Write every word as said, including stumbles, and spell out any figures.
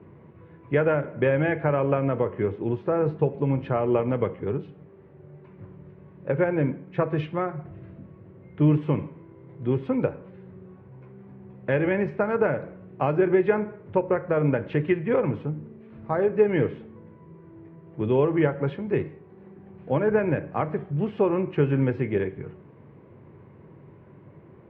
Ya da B M kararlarına bakıyoruz, uluslararası toplumun çağrılarına bakıyoruz. Efendim çatışma dursun, dursun da Ermenistan'a da Azerbaycan topraklarından çekil diyor musun? Hayır demiyorsun. Bu doğru bir yaklaşım değil. O nedenle artık bu sorun çözülmesi gerekiyor.